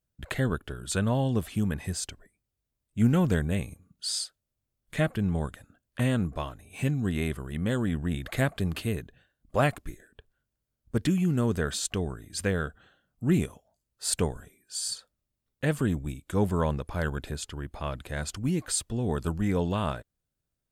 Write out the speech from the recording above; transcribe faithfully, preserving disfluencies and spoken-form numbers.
characters in all of human history. You know their names: Captain Morgan, Anne Bonny, Henry Avery, Mary Read, Captain Kidd, Blackbeard. But do you know their stories, their real stories? Every week over on the Pirate History Podcast, we explore the real lives